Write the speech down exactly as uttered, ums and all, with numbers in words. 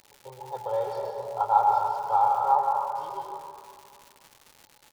Im hebräischen und arabischen Sprachraum